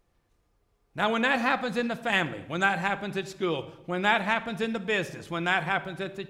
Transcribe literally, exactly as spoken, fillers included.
Now, when that happens in the family, when that happens at school, when that happens in the business, when that happens at the